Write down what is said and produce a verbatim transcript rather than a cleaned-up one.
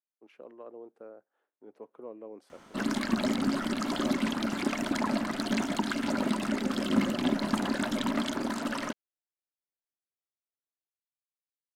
وإن شاء الله أنا وأنت نتوكلوا على الله ونسافر.